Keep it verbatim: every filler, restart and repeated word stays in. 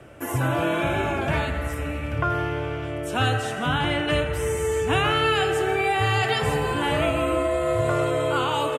Touch my lips as red as flame. I'll